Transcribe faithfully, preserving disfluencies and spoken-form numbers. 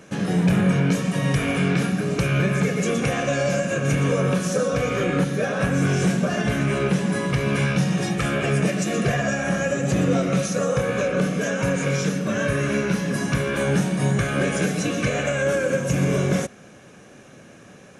Let's get together.